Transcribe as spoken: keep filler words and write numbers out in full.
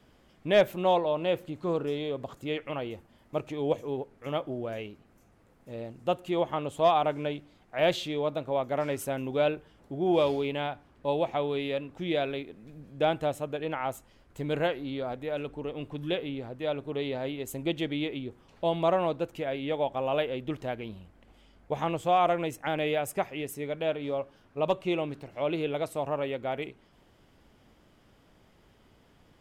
neef nool oo neefkii ka horreeyay oo baktiyay cunaya markii uu wax uu cuna uu waayay dadkii waxaanu soo aragnay ceeshii waddanka waa garanaysaa nugaal ugu waaweynaa oo waxa weeyaan ku yaalay daantaas hadda dhinacaas timira iyo haddii alla ku unkudle iyo haddii alla ku leeyahay sangajabiye iyo oo maranoo dadkii ay iyagoo qalalay ay dul taagan yihiin waxaanu soo aragnay caaneeye askax iyo siiga dheer iyo laba kilomitir xoolihii laga soo rarayo gaari